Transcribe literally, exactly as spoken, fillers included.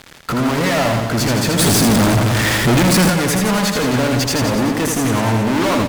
근무해야 그 시간을 채울 수 있습니다. 요즘 세상에 새벽 한 시간 일하는 직장이 어디 있겠으며, 물론